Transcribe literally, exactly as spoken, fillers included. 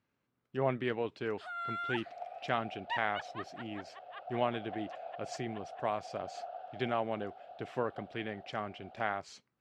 You want to be able to complete challenging tasks with ease. You want it to be a seamless process. You do not want to defer completing challenging tasks.